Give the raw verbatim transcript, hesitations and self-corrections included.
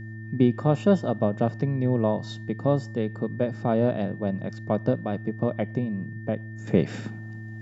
Be cautious about drafting new laws because they could backfire at when exploited by people acting in bad faith